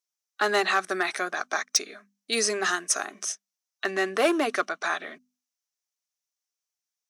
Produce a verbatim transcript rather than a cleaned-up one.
and then have them echo that back to you, using the hand signs. And then they make up a pattern.